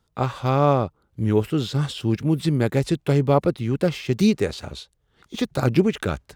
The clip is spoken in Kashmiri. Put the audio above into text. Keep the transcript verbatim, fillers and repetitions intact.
آہا! مےٚ اوس نہٕ زانٛہہ سوچمت ز مےٚ گژھ تۄہہ باپت یوتاہ شدید احساس۔ یہ چھےٚ تعجبٕچ کتھ۔